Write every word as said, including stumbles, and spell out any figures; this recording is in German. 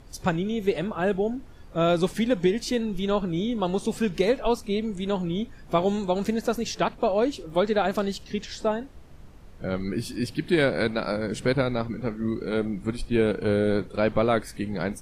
das Panini W M-Album, äh, so viele Bildchen wie noch nie, man muss so viel Geld ausgeben wie noch nie. Warum, warum findet das nicht statt bei euch? Wollt ihr da einfach nicht kritisch sein? Ähm, ich ich gebe dir äh, na, später nach dem Interview, ähm, würde ich dir äh, drei Ballacks gegen eins